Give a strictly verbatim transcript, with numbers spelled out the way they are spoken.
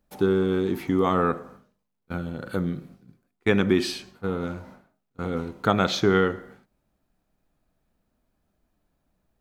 the, if you are uh, a cannabis uh, uh, connoisseur,